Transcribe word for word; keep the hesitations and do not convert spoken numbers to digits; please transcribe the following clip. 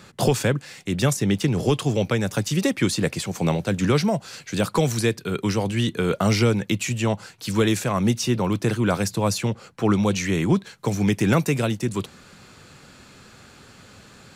trop faible, eh bien ces métiers ne retrouveront pas une attractivité. Puis aussi la question fondamentale du logement. Je veux dire, quand vous êtes euh, aujourd'hui euh, un jeune étudiant qui veut aller faire un métier dans l'hôtellerie ou la restauration pour le mois de juillet et août, quand vous mettez l'intégralité de votre